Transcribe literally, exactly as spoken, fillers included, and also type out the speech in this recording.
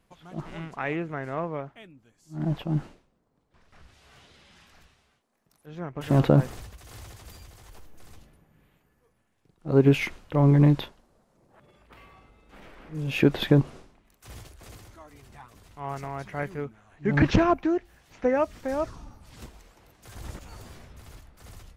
Mm, I used my Nova. Right, that's fine. They're just gonna push outside. Oh, they're just throwing grenades. Just shoot this kid. Oh no, I tried to. Dude, good job, dude! Stay up, stay up!